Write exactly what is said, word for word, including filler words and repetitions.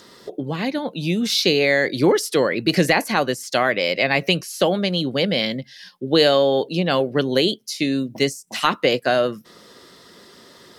Why don't you share your story? Because that's how this started. And I think so many women will, you know, relate to this topic of